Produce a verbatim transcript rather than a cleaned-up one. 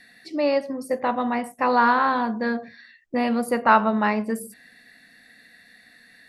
Mesmo, você estava mais calada, né, você estava mais assi